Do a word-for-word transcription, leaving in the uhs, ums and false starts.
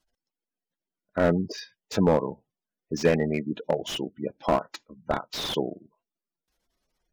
And tomorrow his enemy would also be a part of that soul.